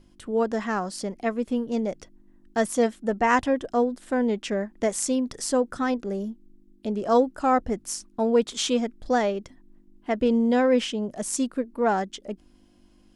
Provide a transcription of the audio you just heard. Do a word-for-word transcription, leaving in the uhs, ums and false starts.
toward the house and everything in it, as if the battered old furniture that seemed so kindly, and the old carpets on which she had played, had been nourishing a secret grudge